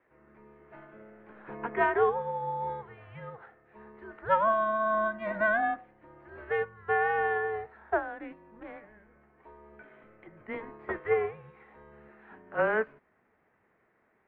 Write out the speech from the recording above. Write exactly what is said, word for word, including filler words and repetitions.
I got over you just long enough to let my heartache melt. And then today, I